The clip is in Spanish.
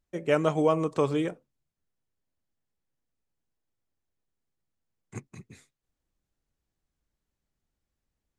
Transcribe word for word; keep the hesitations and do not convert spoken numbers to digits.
¿Qué andas jugando estos días?